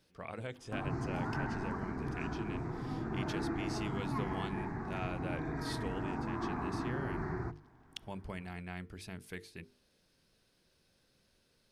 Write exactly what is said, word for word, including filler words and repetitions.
product that uh, catches everyone's attention, and H S B C was the one uh, that stole the attention this year, and one point nine nine percent fixed in